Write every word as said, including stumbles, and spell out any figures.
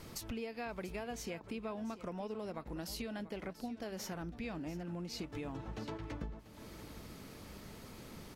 Despliega brigadas y activa un macromódulo de vacunación ante el repunte de sarampión en el municipio.